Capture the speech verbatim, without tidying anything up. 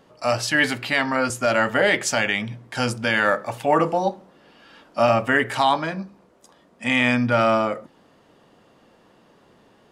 a series of cameras that are very exciting because they're affordable, uh, very common, and uh,